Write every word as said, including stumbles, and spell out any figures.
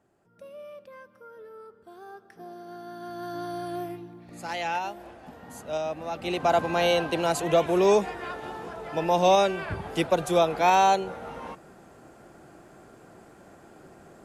Tidak kulupakan. Saya uh, mewakili para pemain timnas U dua puluh memohon diperjuangkan